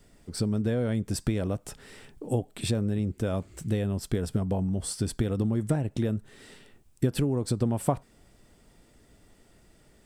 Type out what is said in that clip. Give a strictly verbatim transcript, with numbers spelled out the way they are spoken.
också, men det har jag inte spelat och känner inte att det är något spel som jag bara måste spela. De har ju verkligen, jag tror också att de har fattat